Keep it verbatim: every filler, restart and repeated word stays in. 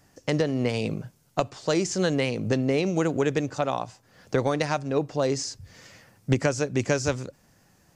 and a name. A place and a name. The name would, would have been cut off. They're going to have no place because of, because of